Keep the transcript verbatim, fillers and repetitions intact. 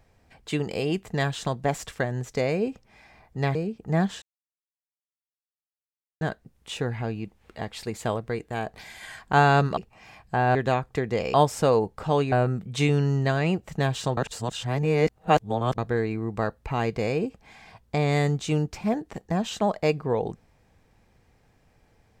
June eighth, National Best Friends Day. Na- National. Not sure how you'd actually celebrate that. Um, uh, your Doctor Day. Also, call your um, June ninth, National Strawberry Rhubarb Pie Day. And June tenth, National Egg Roll